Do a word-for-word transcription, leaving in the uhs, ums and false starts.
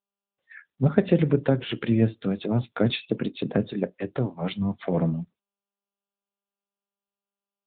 Мы хотели бы также приветствовать вас в качестве председателя этого важного форума.